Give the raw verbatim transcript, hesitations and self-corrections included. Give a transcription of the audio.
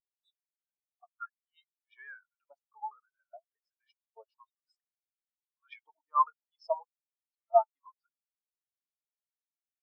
A tvrdí, že je domestikoval lidé, nechce dnešní společnost myslí, ale že to udělali oni samotní, rádi v roce.